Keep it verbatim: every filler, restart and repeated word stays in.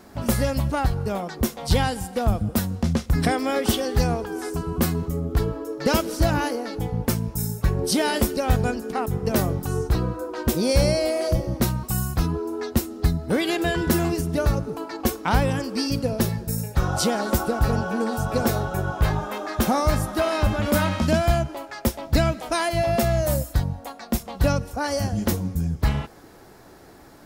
Then pop dub, jazz dub, commercial dubs, dubs higher, jazz dub and pop dubs. Yeah, rhythm and blues dub, R and B dub, jazz dub and blues dub, house dub and rock dub, dub fire, dub fire.